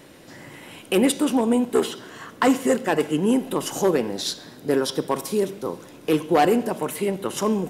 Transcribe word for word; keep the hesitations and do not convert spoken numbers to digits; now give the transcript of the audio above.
En estos momentos hay cerca de quinientos jóvenes, de los que, por cierto, el cuarenta por ciento son